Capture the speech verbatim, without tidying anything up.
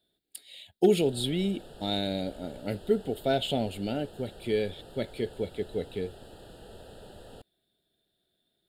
Aujourd'hui, heu, un un peu pour faire changement, quoique quoique quoique quoique